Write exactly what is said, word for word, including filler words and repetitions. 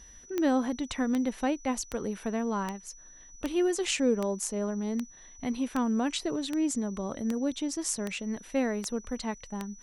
Bill had determined to fight desperately for their lives, but he was a shrewd old sailorman, and he found much that was reasonable in the witch's assertion that fairies would protect them,